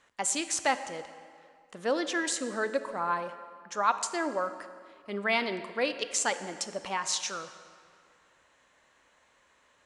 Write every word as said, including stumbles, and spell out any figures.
As he expected, the villagers who heard the cry dropped their work and ran in great excitement to the pasture.